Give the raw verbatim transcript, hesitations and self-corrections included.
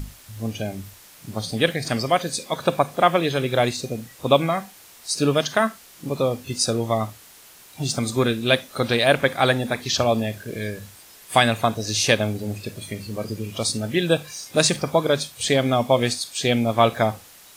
Włączyłem właśnie gierkę, chciałem zobaczyć. Octopath Travel, jeżeli graliście, to podobna stylóweczka, bo to pikselowa, gdzieś tam z góry lekko J R P G, ale nie taki szalony jak y, Final Fantasy siedem, gdzie musicie poświęcić bardzo dużo czasu na buildy. Da się w to pograć, przyjemna opowieść, przyjemna walka